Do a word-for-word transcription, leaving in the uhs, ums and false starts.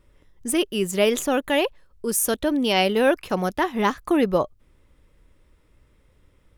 যে ইজৰাইল চৰকাৰে উচ্চতম ন্যায়ালয়ৰ ক্ষমতা হ্ৰাস কৰিব।